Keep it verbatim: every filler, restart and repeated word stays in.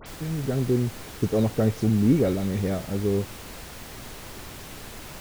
gegangen bin, ist jetzt auch noch gar nicht so mega lange her. Also